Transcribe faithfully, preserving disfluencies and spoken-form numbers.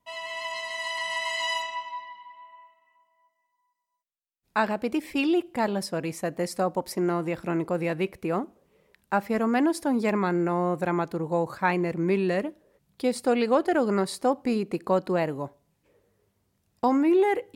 Αγαπητοί φίλοι, καλώς ορίσατε στο απόψινό διαχρονικό διαδίκτυο, αφιερωμένο στον Γερμανό δραματουργό Heiner Müller και στο λιγότερο γνωστό ποιητικό του έργο. Ο Müller